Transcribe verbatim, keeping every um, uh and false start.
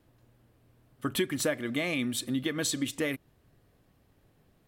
for two consecutive games, and you get Mississippi State